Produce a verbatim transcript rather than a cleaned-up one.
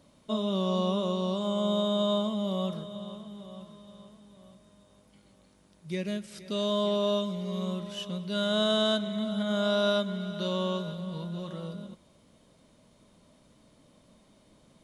گرفتار شدن هم دارد.